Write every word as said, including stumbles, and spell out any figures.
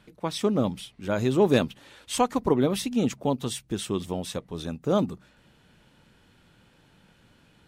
equacionamos, já resolvemos. Só que o problema é o seguinte, quanto as pessoas vão se aposentando,